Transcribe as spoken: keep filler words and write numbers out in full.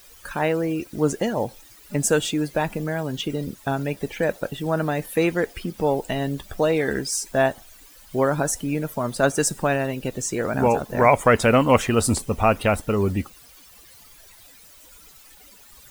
Kylie was ill. And so she was back in Maryland. She didn't uh, make the trip, but she's one of my favorite people and players that wore a Husky uniform. So I was disappointed I didn't get to see her when well, I was out there. Ralph writes, I don't know if she listens to the podcast, but it would be